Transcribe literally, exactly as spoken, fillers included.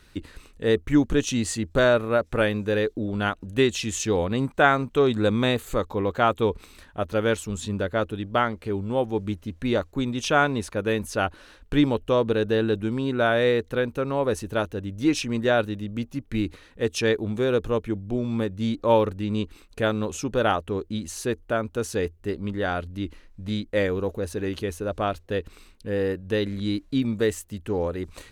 eh, più precisi per prendere una decisione. Intanto il M E F ha collocato attraverso un sindacato di banche un nuovo B T P a quindici anni, scadenza primo ottobre del duemilatrentanove. Si tratta di dieci miliardi di B T P e c'è un vero e proprio boom di ordini che hanno superato i settantasette miliardi di euro. Queste le richieste da parte eh, degli investitori.